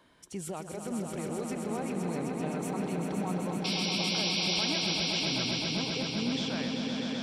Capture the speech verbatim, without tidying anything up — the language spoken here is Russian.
За городом, на природе, говорим мы с Андреем Тумановым, по скайпу по понятным причинам, но это не мешает